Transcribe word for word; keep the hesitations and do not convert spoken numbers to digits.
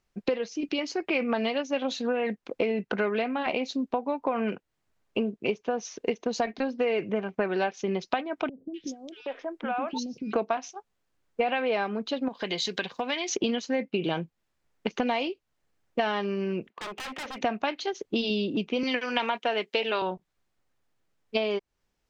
Pero sí pienso que maneras de resolver el, el problema es un poco con en estas, estos actos de, de rebelarse. En España, por ejemplo, por ejemplo, ahora en México pasa que ahora veo a muchas mujeres súper jóvenes y no se depilan. Están ahí tan contentas y tan panchas y, y tienen una mata de pelo eh,